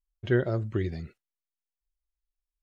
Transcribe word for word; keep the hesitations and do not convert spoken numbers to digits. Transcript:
Center of breathing.